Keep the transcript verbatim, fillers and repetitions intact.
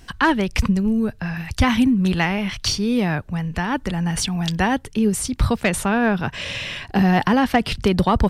Avec nous, euh, Karine Miller, qui est euh, Wendat, de la nation Wendat, et aussi professeure euh, à la faculté de droit,